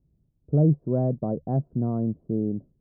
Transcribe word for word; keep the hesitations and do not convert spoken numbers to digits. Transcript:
Place red by F nine soon.